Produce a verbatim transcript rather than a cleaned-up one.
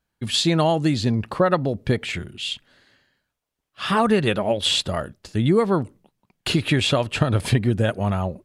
You've seen all these incredible pictures. How did it all start? Do you ever kick yourself trying to figure that one out?